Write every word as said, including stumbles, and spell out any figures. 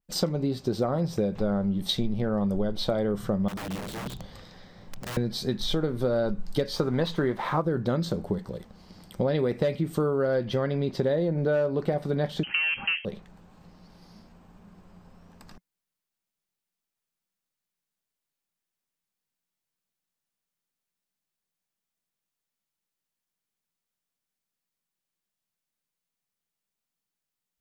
some of these designs that um, you've seen here on the website or from other users. And it's it sort of uh, gets to the mystery of how they're done so quickly. Well, anyway, thank you for uh, joining me today, and uh, look out for the next tutorial.